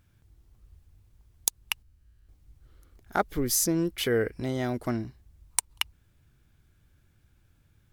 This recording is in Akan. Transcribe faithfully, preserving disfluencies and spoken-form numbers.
Aprɔsin twer ne nyɛnko.